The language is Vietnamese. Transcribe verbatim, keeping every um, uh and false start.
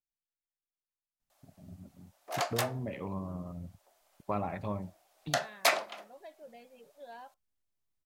Đố mẹo uh, qua lại thôi. À, đố cái chủ đề gì cũng được.